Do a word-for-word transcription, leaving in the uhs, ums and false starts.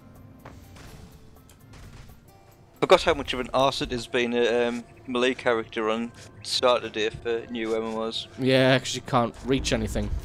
Forgot how much of an arse it has been a um, melee character on Saturday for new M M Os. Yeah, because you can't reach anything.